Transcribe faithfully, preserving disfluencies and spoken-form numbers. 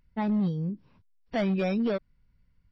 单名，本人有